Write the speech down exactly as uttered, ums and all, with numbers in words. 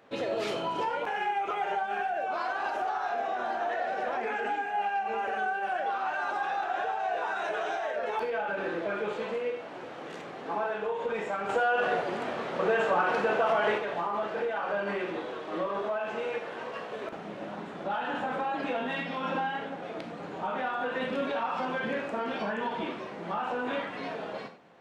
हमारे लोकप्रिय सांसद प्रदेश भारतीय जनता पार्टी के महामंत्री आदरणीय मनोहर लाल जी, राज्य सरकार की अनेक योजनाएं अभी आपने देखी होगी। आप संगठित श्रमिक भाइयों की महासंगठित